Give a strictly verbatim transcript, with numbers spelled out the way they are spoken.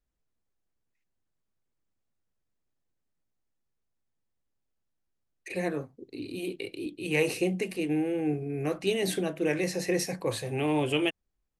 Claro, y, y- y hay gente que n- no tiene en su naturaleza hacer esas cosas. No, yo me